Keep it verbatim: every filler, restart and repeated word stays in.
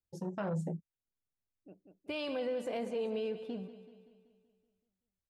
sua infância? Tem, mas é assim, meio que